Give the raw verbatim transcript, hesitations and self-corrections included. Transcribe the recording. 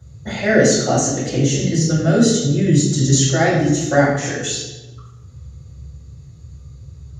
Harris classification is the most used to describe these fractures.